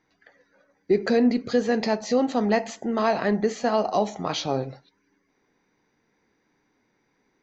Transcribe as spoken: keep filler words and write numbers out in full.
Wir können die Präsentation vom letzten Mal ein bisserl aufmascheln.